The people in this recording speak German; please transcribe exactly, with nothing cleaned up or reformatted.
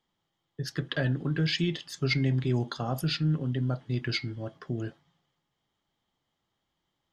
Es gibt einen Unterschied zwischen dem geografischen und dem magnetischen Nordpol.